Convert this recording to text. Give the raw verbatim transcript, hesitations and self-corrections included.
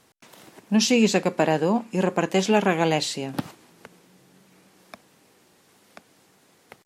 No siguis acaparador i reparteix la regalèssia.